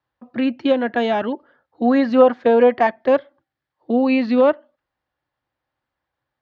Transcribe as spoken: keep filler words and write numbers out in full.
ಪ್ರೀತಿಯ ನಟ ಯಾರು? Who is your favourite actor? Who is your